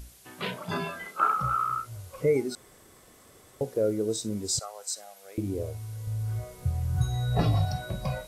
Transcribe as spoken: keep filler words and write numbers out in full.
Hey, this is Volko. You're listening to Solid Sound Radio.